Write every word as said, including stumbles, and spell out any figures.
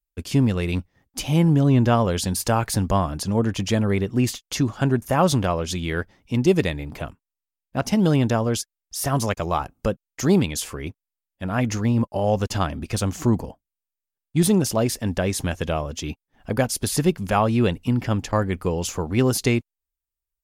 accumulating ten million dollars in stocks and bonds in order to generate at least two hundred thousand dollars a year in dividend income. Now, ten million dollars sounds like a lot, but dreaming is free, and I dream all the time because I'm frugal. Using the slice and dice methodology, I've got specific value and income target goals for real estate,